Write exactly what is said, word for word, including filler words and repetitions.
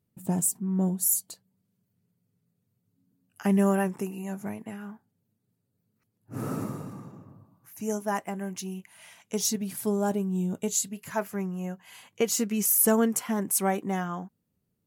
manifest most. I know what I'm thinking of right now. Feel that energy. It should be flooding you. It should be covering you. It should be so intense right now